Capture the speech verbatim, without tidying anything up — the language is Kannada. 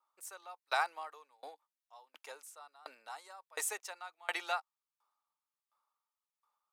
ಒಂದ್ಸಲ ಪ್ಲಾನ್ ಮಾಡೋನು ಅವನ್ ಕೆಲ್ಸನ ನಯ ಪೈಸೆ ಚೆನ್ನಾಗ್ ಮಾಡಿಲ್ಲ.